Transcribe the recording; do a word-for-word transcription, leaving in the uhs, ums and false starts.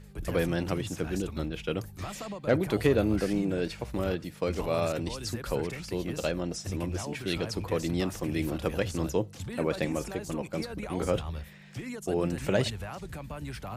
Aber immerhin habe ich einen Verbündeten an der Stelle. Ja gut, okay, dann, dann ich hoffe mal, die Folge war nicht zu chaotisch. So mit drei Mann ist es immer ein bisschen schwieriger zu koordinieren, von wegen Unterbrechen und so. Aber ich denke mal, das kriegt man auch ganz gut angehört. Und vielleicht